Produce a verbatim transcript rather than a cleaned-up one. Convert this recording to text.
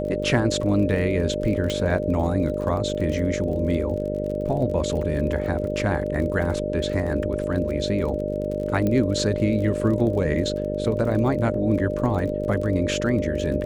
It chanced one day as Peter sat gnawing a crust his usual meal, Paul bustled in to have a chat and grasped his hand with friendly zeal. "I knew," said he, "your frugal ways, so that I might not wound your pride by bringing strangers in